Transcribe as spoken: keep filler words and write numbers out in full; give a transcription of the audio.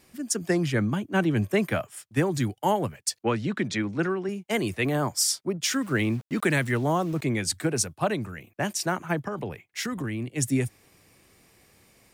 even some things you might not even think of. They'll do all of it, while you can do literally anything else. With TruGreen, you can have your lawn looking as good as a putting green. That's not hyperbole. TruGreen is the